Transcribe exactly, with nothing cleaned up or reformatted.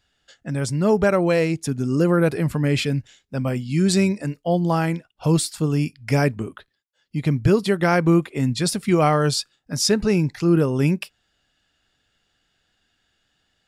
And there's no better way to deliver that information than by using an online Hostfully guidebook. You can build your guidebook in just a few hours and simply include a link